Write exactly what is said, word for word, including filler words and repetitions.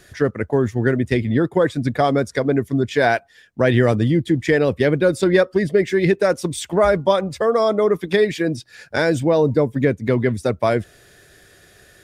trip. And of course, we're going to be taking your questions and comments coming in from the chat right here on the YouTube channel. If you haven't done so yet, please make sure you hit that subscribe button, turn on notifications as well. And don't forget to go give us that five